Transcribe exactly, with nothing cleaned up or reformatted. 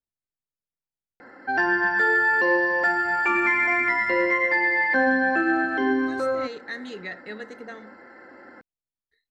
Gostei, amiga. Eu vou ter que dar um